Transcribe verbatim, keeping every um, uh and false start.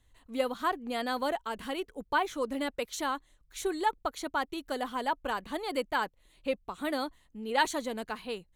व्यवहारज्ञानावर आधारित उपाय शोधण्यापेक्षा क्षुल्लक पक्षपाती कलहाला प्राधान्य देतात हे पाहणं निराशाजनक आहे.